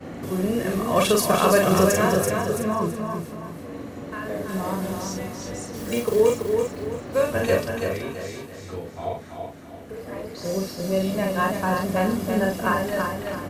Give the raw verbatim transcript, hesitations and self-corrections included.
Im Ausschuss für Arbeit und Soziales. Wie groß wird der? Groß. Wir liegen ja gerade an Grenzen, das alle.